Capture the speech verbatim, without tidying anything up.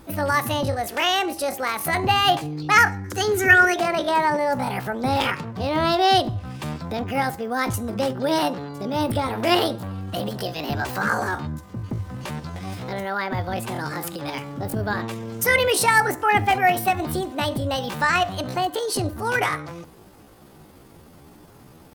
with the Los Angeles Rams just last Sunday, well, things are only gonna get a little better from there. You know what I mean? Them girls be watching the big win. The man's got a ring. They be giving him a follow. I don't know why my voice got all husky there. Let's move on. Sony Michel was born on February seventeenth, nineteen ninety-five in Plantation, Florida.